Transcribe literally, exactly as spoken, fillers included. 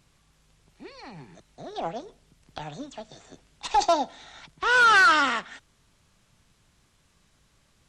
음, 요리, 요리 저기. 아!